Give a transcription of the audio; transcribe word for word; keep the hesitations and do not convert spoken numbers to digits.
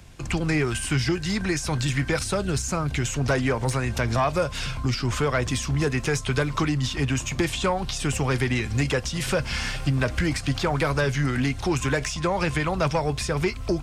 Tourné ce jeudi, blessant dix-huit personnes, cinq sont d'ailleurs dans un état grave. Le chauffeur a été soumis à des tests d'alcoolémie et de stupéfiants qui se sont révélés négatifs. Il n'a pu expliquer en garde à vue les causes de l'accident, révélant n'avoir observé aucun